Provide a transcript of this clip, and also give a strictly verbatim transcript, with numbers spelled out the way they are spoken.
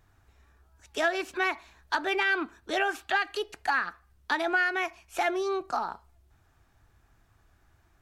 Chtěli jsme, aby nám vyrostla kytka a nemáme semínko.